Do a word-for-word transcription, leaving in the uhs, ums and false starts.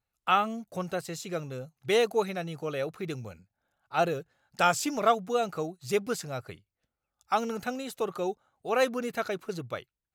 आं घन्टासे सिगांनो बे गहेनानि गलायाव फैदोंमोन आरो दासिम रावबो आंखौ जेबो सोङाखै। आं नोंथांनि स्ट'रखौ अरायबोनि थाखाय फोजोबबाय।